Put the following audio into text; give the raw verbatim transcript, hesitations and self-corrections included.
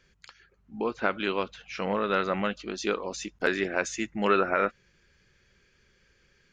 با تبلیغات شما را در زمانی که بسیار آسیب پذیر هستید مورد هدف